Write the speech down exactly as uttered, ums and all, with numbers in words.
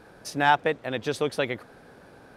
snap it, and it just looks like a